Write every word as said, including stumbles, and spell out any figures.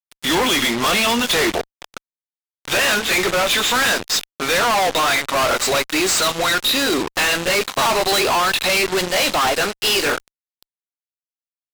You're leaving money on the table. Then think about your friends. They're all buying products like these somewhere too, and they probably aren't paid when they buy them either.